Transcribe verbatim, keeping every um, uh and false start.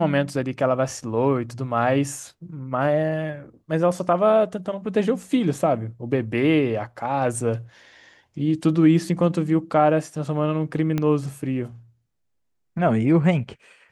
momentos ali que ela vacilou e tudo mais, mas, mas ela só tava tentando proteger o filho, sabe? O bebê, a casa, e tudo isso enquanto viu o cara se transformando num criminoso frio. Não, e o Hank?